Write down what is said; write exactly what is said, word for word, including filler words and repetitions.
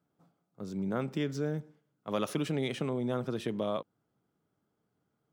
אז מיננתי את זה, אבל אפילו שיש לנו עניין כזה שבה...